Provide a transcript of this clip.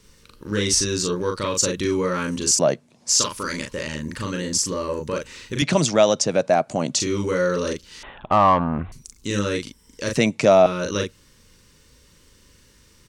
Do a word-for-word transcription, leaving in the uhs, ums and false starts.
races or workouts I do where I'm just like suffering at the end, coming in slow, but it becomes relative at that point too, where like, um, you know, like I think, uh, like